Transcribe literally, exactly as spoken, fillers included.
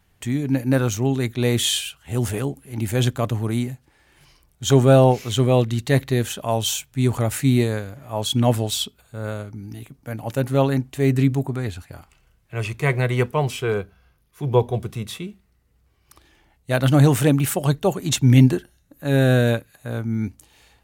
Net als Roel, ik lees heel veel in diverse categorieën. Zowel, zowel detectives als biografieën, als novels. Uh, ik ben altijd wel in twee, drie boeken bezig, ja. En als je kijkt naar de Japanse voetbalcompetitie? Ja, dat is nou heel vreemd. Die volg ik toch iets minder. Uh, um,